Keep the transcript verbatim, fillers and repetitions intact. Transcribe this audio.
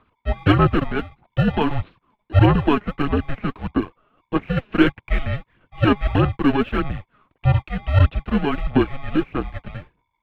त्याला दरम्यान तो माणूस वाट वाचताना दिसत होता अशी फ्रॅट केली या विमान प्रवाशांनी तुर्की दूरचित्रवाणी वाहिनीला सांगितले.